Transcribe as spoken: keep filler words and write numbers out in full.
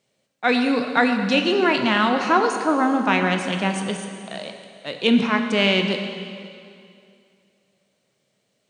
Are you are you gigging right now? How has coronavirus, I guess, is uh, impacted